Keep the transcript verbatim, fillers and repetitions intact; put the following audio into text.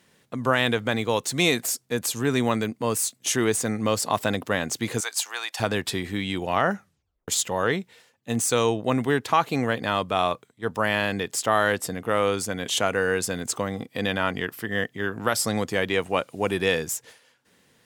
brand of Benny Gold. To me, it's it's really one of the most truest and most authentic brands because it's really tethered to who you are, your story. And so when we're talking right now about your brand, it starts and it grows and it shudders and it's going in and out and you're figuring, you're wrestling with the idea of what, what it is.